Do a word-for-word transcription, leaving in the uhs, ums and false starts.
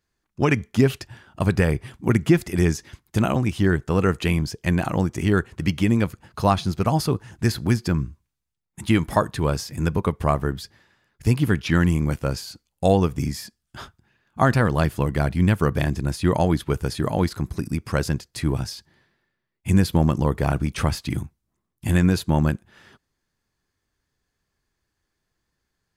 What a gift of a day. What a gift it is to not only hear the letter of James and not only to hear the beginning of Colossians, but also this wisdom that you impart to us in the book of Proverbs. Thank you for journeying with us all of these, our entire life, Lord God. You never abandon us. You're always with us. You're always completely present to us. In this moment, Lord God, we trust you. And in this moment,